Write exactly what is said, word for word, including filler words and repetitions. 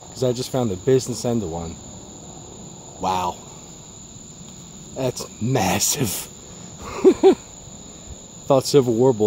because I just found the business end of one. Wow. That's massive. Thought Civil War